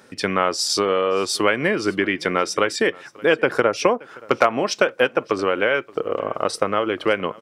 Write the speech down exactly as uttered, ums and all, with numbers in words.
заберите нас э, с войны, заберите нас с России. Это хорошо, потому что это позволяет э, останавливать войну.